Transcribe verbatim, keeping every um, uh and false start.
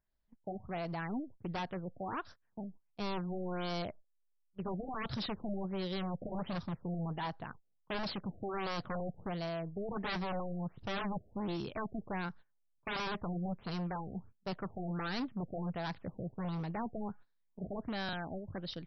כוח לידיים, ודאטה זה כוח, ובגלל זה מאוד חשוב כמו זהירים כל מה שאנחנו עושים עם הדאטה. כל מה שקשור לעקרונות של דאטה גוברננס, פרייבסי, אתיקה, כל אלה תמיד מוצאים ב-back of our mind, בכל אינטראקציה שיש לנו עם הדאטה, וחלק מהערך הזה של